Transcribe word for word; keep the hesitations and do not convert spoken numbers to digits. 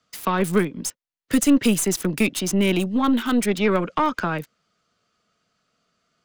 five rooms, putting pieces from Gucci's nearly one hundred year old archive